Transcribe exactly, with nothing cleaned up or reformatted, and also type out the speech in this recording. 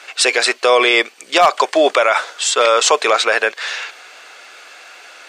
sekä sitten oli Jaakko Puuperä Sotilaslehden